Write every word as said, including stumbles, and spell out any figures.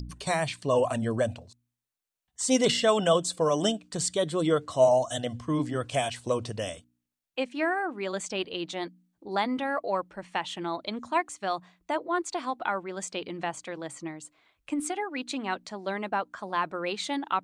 cash flow on your rentals. See the show notes for a link to schedule your call and improve your cash flow today. If you're a real estate agent, lender, or professional in Clarksville that wants to help our real estate investor listeners, consider reaching out to learn about collaboration opportunities.